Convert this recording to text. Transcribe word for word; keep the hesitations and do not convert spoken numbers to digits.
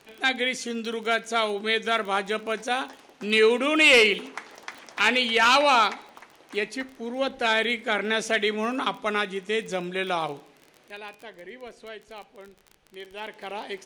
रत्नागिरी सिंधुदुर्गाचा उमेदवार भाजपचा निवडून येईल आणि यावा याची पूर्वतयारी करण्यासाठी म्हणून आपण आज इथे जमलेलो आहोत. त्याला आता घरी बसवायचा आपण निर्धार करा. एक